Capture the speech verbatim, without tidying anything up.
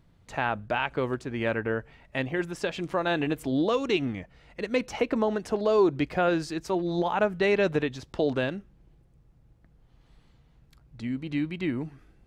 tab back over to the editor, and here's the session front end, and it's loading. And it may take a moment to load because it's a lot of data that it just pulled in. Doobie doobie doo.